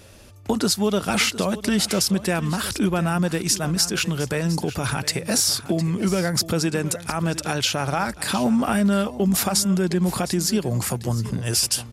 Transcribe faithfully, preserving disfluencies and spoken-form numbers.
Und es wurde rasch deutlich, dass mit der Machtübernahme der islamistischen Rebellengruppe H T S um Übergangspräsident Ahmed al-Sharaa kaum eine umfassende Demokratisierung verbunden ist.